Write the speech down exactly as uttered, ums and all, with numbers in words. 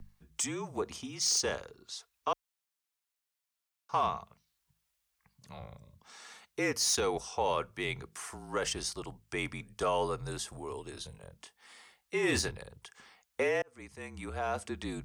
Do what he says. Huh. Oh, it's so hard being a precious little baby doll in this world, isn't it? Isn't it? Everything you have to do